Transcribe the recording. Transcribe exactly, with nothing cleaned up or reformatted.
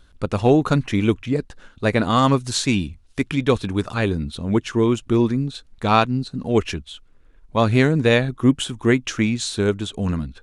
but the whole country looked yet like an arm of the sea, thickly dotted with islands, on which rose buildings, gardens, and orchards, while here and there groups of great trees served as ornament.